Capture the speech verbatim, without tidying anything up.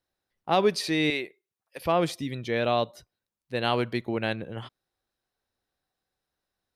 I would say if I was Steven Gerrard, then I would be going in and